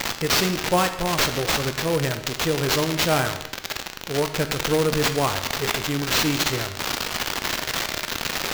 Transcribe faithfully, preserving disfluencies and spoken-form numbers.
It seemed quite possible for the Kohen to kill his own child or cut the throat of his wife if the humor seized him.